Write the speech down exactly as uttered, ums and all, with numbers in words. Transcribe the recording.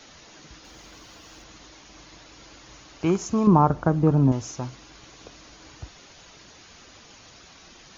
песни марка бернеса.